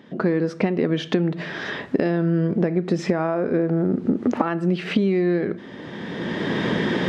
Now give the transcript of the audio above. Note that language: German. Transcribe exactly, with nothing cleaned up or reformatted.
Okay, das kennt ihr bestimmt. Ähm, da gibt es ja ähm, wahnsinnig viel